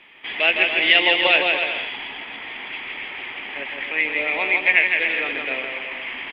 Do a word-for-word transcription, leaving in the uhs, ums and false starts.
But it's a yellow bus. That's the only thing that's good on the boat.